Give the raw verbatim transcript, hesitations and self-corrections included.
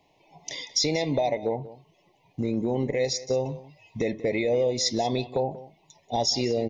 Sin embargo, ningún resto del período islámico ha sido